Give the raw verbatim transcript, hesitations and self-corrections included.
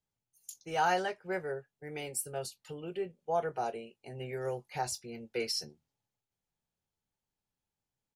The Ilek River remains the most polluted water body in the Ural-Caspian Basin.